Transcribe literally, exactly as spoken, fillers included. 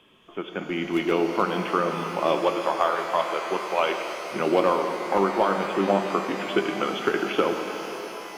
So it's going to be, do we go for an interim? Uh, what does our hiring process look like? You know, what are our requirements we want for future city administrators? So